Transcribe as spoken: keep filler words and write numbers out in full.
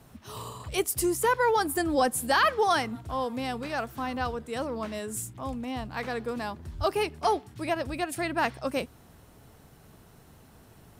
It's two separate ones. Then what's that one? Oh man, we gotta find out what the other one is. Oh man, I gotta go now. Okay. Oh, we gotta we gotta trade it back. Okay.